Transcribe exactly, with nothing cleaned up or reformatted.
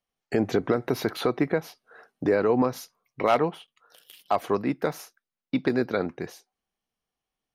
Entre plantas exóticas, de aromas raros, afroditas y penetrantes.